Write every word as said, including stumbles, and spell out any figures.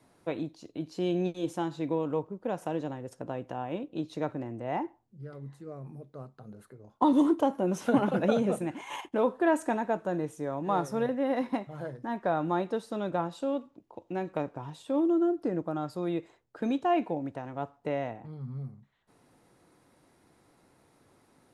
いち、いち、に、さん、よん、ご、ろくクラスあるじゃないですか、大体。いち学年で。いや、うちはもっとあったんですけど。あ、もっとあったの、そうなんだ、いいですね。ろくクラスしかなかったんですよ。まあ、それえで、え、はい。なんか、毎年その合唱、こなんか合唱のなんていうのかな、そういう組対抗みたいなのがあって、うんうん。